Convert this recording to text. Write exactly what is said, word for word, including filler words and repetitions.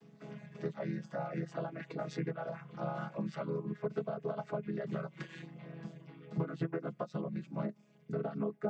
Pues ahí está, ahí está la mezcla, así que nada, uh, un saludo muy fuerte para toda la familia, claro. Bueno, siempre nos pasa lo mismo, ¿eh? De verdad, no